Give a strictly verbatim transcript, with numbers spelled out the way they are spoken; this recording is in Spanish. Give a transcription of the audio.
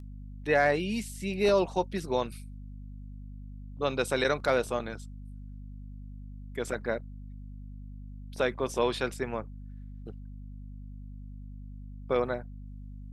De ahí sigue All Hope Is Gone, donde salieron cabezones que sacar. Psychosocial, Simón. Fue una